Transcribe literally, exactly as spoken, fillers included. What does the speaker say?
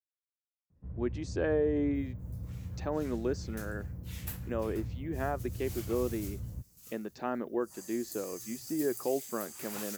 would you say telling the listener, you know, if you have the capability and the time at work to do so, if you see a cold front coming in